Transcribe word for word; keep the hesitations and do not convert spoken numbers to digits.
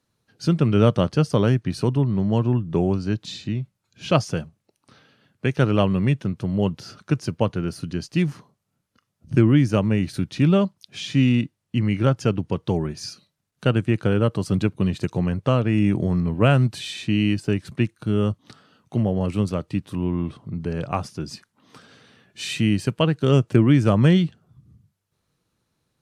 Suntem de data aceasta la episodul numărul douăzeci și șase, pe care l-am numit într-un mod cât se poate de sugestiv Theresa May sucilă și imigrația după Tories. Ca de fiecare dată o să încep cu niște comentarii, un rant și să explic cum am ajuns la titlul de astăzi. Și se pare că Theresa May